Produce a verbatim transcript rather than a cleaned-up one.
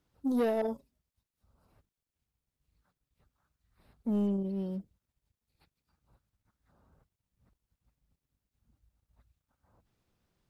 Yeah. Mm.